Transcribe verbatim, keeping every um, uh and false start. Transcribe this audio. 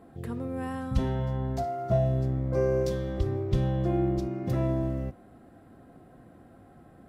Come around.